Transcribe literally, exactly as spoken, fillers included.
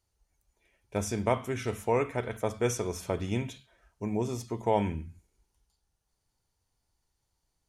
Das simbabwische Volk hat etwas Besseres verdient und muss es bekommen.